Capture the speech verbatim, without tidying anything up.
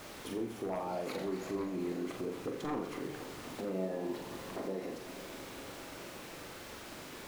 We fly every three years with pictometry, and they have